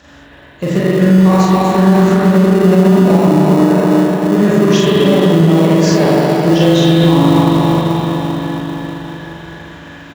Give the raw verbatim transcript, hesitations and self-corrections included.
If it had been possible for her to live on board, would have wished it better than accept the just